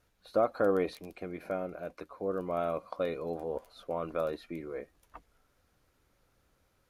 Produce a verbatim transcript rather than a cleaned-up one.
Stock car racing can be found at the quarter-mile clay oval Swan Valley Speedway.